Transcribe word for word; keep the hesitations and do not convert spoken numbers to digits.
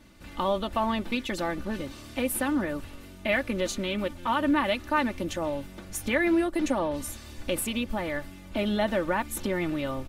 All of the following features are included: a sunroof, air conditioning with automatic climate control, steering wheel controls, a C D player, a leather-wrapped steering wheel,